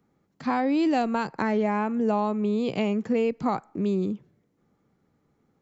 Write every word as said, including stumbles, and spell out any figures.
Kari Lemak Ayam Lor Mee and Clay Pot Mee